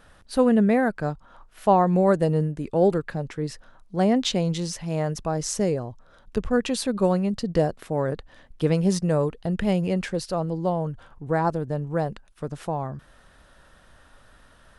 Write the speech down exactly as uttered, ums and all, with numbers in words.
So in America, far more than in the older countries, land changes hands by sale, the purchaser going into debt for it, giving his note and paying interest on the loan rather than rent for the farm.